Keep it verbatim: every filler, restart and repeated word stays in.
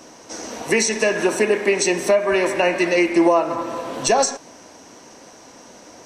visited the Philippines in February of nineteen eighty-one, just